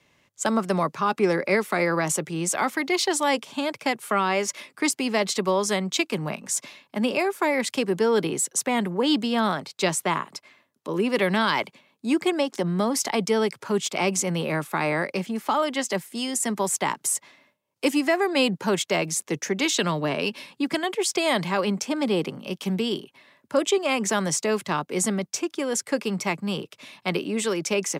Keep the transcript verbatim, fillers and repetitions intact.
Some of the more popular air fryer recipes are for dishes like hand-cut fries, crispy vegetables, and chicken wings, and the air fryer's capabilities span way beyond just that. Believe it or not, you can make the most idyllic poached eggs in the air fryer if you follow just a few simple steps. If you've ever made poached eggs the traditional way, you can understand how intimidating it can be. Poaching eggs on the stovetop is a meticulous cooking technique, and it usually takes a